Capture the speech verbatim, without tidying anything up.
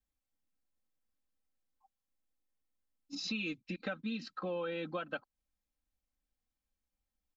Sì, ti capisco e guarda,